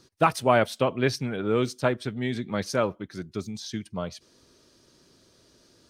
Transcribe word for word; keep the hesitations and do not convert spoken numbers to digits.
That's why I've stopped listening to those types of music myself, because it doesn't suit my